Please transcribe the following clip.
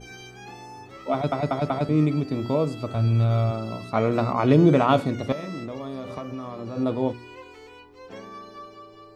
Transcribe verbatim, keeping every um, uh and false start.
واحد واحد واحد واحد فيه نجمة إنقاذ، فكان آه، خل- علمني بالعافية، أنت فاهم اللي هو إيه، خدنا نزلنا جوه